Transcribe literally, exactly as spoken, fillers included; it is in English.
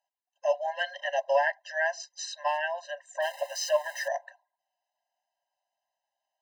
A woman in a black dress smiles in front of a silver truck.